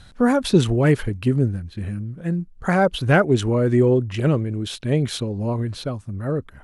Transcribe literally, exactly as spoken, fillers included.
Perhaps his wife had given them to him, and perhaps that was why the old gentleman was staying so long in South America.